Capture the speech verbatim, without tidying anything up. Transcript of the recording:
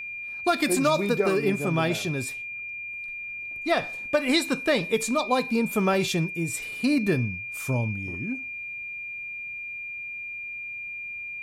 Like, it's not that the information is... Yeah, but here's the thing. It's not like the information is hidden from you.